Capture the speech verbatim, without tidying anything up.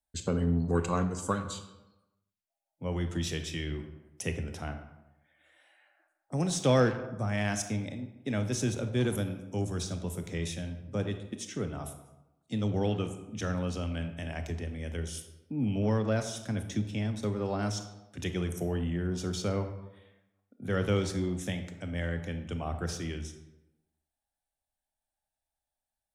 spending more time with friends. Well, we appreciate you taking the time. I want to start by asking, and you know, this is a bit of an oversimplification, but it, it's true enough. In the world of journalism and, and academia, there's more or less kind of two camps over the last, particularly four years or so. There are those who think American democracy is